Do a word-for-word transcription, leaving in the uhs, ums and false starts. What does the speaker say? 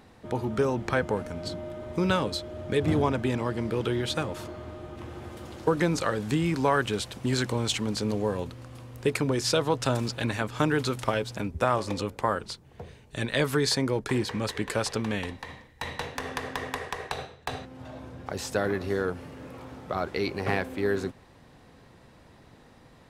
People who build pipe organs. Who knows? Maybe you want to be an organ builder yourself. Organs are the largest musical instruments in the world. They can weigh several tons and have hundreds of pipes and thousands of parts. And every single piece must be custom made. I started here about eight and a half years ago.